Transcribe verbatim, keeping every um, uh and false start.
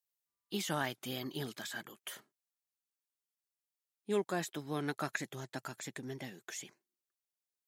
Isoäitien iltasadut. Julkaistu vuonna kaksituhattakaksikymmentäyksi.